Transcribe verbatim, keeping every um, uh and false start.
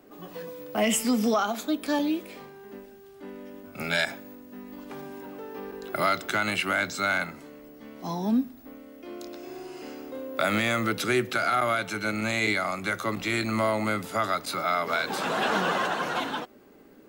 Weißt du, wo Afrika liegt? Nee. Aber es kann nicht weit sein. Warum? Bei mir im Betrieb, da arbeitet ein Neger und der kommt jeden Morgen mit dem Fahrrad zur Arbeit.